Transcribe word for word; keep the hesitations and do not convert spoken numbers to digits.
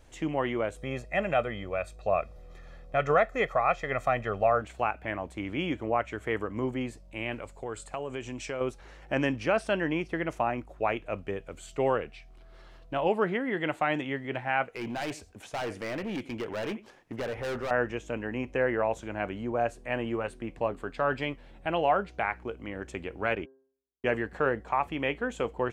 two more U S Bs, and another U S plug. Now directly across, you're going to find your large flat panel T V. You can watch your favorite movies and of course television shows. And then just underneath, you're going to find quite a bit of storage. Now over here, you're going to find that you're going to have a nice size vanity you can get ready. You've got a hairdryer just underneath there. You're also going to have a U S and a U S B plug for charging and a large backlit mirror to get ready. You have your Keurig coffee maker, so of course